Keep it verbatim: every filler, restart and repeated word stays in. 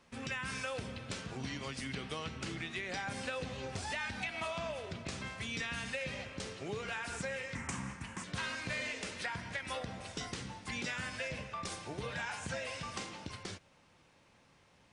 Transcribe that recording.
I know we gonna shoot a gun through the jailhouse door. Jack and Mo, feet on there, what I say? I'm there, Jack and Mo, feet on there, what I say?